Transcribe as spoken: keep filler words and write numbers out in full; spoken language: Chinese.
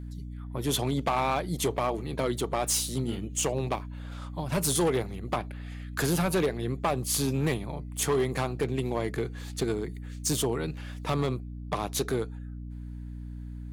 哦，就从一八一九八五年到一九八七年中吧，哦，他只做了两年半，可是他这两年半之内哦，邱元康跟另外一个这个制作人，他们把这个